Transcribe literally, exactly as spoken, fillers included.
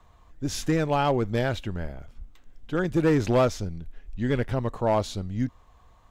This is Stan Lau with Master Math. During today's lesson, you're going to come across some YouTube